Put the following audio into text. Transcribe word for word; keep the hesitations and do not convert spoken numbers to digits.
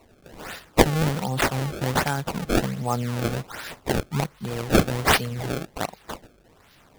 請問我想去沙田幸運路的乜嘢路線回頭